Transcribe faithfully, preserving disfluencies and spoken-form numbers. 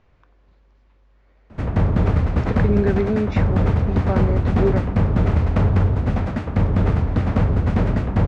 Так и не говори ничего, ебаная дура.